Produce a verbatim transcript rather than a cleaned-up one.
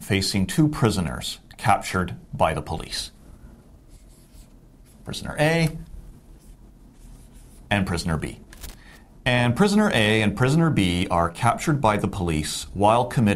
facing two prisoners captured by the police. Prisoner A and prisoner B. And prisoner A and prisoner B are captured by the police while committing